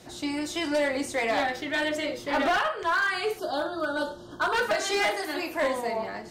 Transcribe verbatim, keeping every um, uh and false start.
She she's literally straight up. Yeah, she'd rather say it straight up. But I'm nice to everyone. Like, I'm a but she is a sweet person, yeah.